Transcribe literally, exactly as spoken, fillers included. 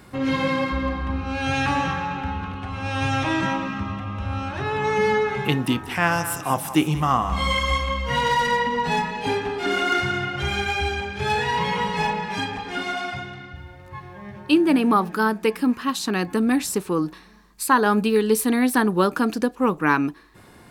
In the path of the Imam. In the name of God, the compassionate, the merciful. Salam, dear listeners, and welcome to the program.